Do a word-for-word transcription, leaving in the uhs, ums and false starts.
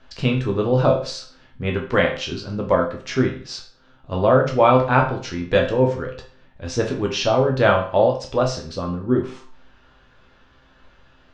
came to a little house, made of branches and the bark of trees. A large wild apple tree bent over it, as if it would shower down all its blessings on the roof.